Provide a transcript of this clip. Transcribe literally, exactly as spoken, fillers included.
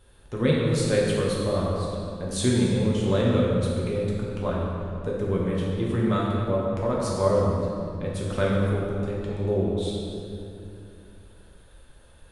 The Renton estates rose fast, and soon the English landowners began to complain that they were met in every market by the products of Ireland and to claim for protecting laws.